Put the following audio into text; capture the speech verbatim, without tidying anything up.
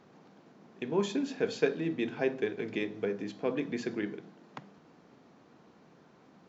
Emotions have sadly been heightened again by this public disagreement.